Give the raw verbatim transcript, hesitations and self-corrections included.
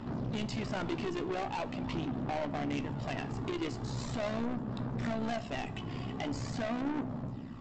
in Tucson because it will outcompete all of our native plants. It is so prolific and so